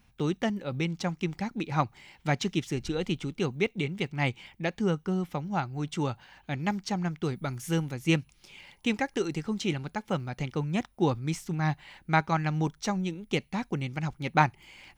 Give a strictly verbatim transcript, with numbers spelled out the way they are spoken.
tối tân ở bên trong kim các bị hỏng và chưa kịp sửa chữa thì chú Tiểu biết đến việc này đã thừa cơ phóng hỏa ngôi chùa năm trăm năm tuổi bằng rơm và diêm. Kim Các Tự thì không chỉ là một tác phẩm mà thành công nhất của Mitsuma mà còn là một trong những kiệt tác của nền văn học Nhật Bản.